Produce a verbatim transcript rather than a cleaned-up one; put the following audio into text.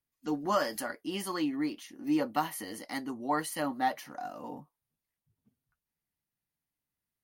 The woods are easily reached via buses and the Warsaw Metro.